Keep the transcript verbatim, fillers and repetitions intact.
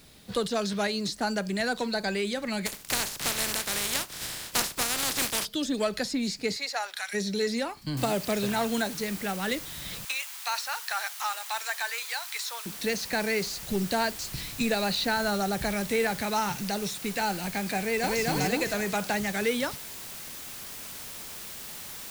Tots els veïns, tant de Pineda com de Calella, però en aquest cas parlem de Calella, es paguen els impostos igual que si visquessis al carrer Església, uh-huh. per, per donar algun exemple, ¿vale? I passa que a la part de Calella, que són tres carrers comptats, i la baixada de la carretera que va de l'hospital a Can Carreras, sí, ¿vale? Que també pertany a Calella,